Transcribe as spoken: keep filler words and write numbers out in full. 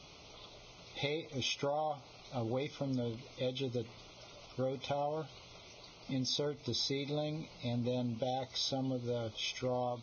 hay, a straw away from the edge of the grow tower. Insert the seedling and then back some of the straw